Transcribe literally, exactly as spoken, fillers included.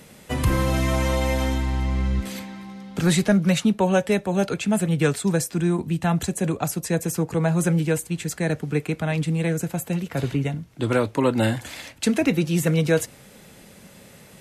Protože ten dnešní pohled je pohled očima zemědělců, ve studiu vítám předsedu Asociace soukromého zemědělství České republiky, pana inženýra Josefa Stehlíka. Dobrý den. Dobré odpoledne. V čem tedy vidí zemědělci